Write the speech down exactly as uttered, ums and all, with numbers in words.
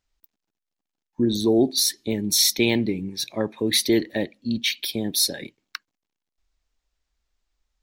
Results and standings are posted at each campsite.